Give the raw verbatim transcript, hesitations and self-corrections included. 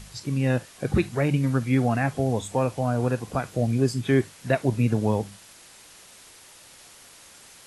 just give me a, a quick rating and review on Apple or Spotify or whatever platform you listen to. That would mean the world.